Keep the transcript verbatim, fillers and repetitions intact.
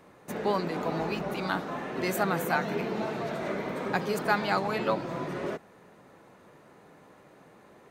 Responde como víctima de esa masacre. Aquí está mi abuelo